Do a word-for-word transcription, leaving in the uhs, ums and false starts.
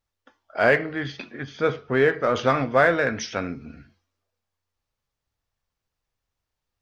Eigentlich ist das Projekt aus Langeweile entstanden.